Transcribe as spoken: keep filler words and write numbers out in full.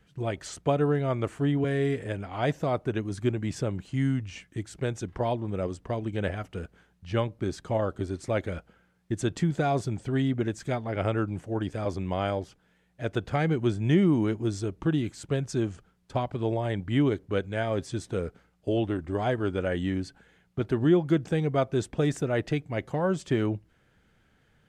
like sputtering on the freeway, and I thought that it was going to be some huge expensive problem that I was probably going to have to junk this car because it's like a it's a two thousand three, but it's got like one hundred forty thousand miles. At the time it was new, it was a pretty expensive top of the line Buick, but now it's just a older driver that I use. But the real good thing about this place that I take my cars to,